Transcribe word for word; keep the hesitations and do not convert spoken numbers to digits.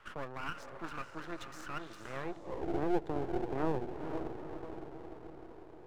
For last, os Makus Meti-san is married?